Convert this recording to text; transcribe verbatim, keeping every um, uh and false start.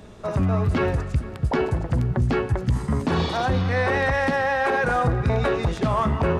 I had a vision